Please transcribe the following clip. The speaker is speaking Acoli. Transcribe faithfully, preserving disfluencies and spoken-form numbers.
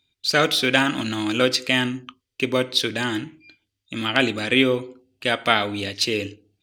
South Sudan onongo loc keken ki bot Sudan i mwaka alip aryo ki apar wiye acel.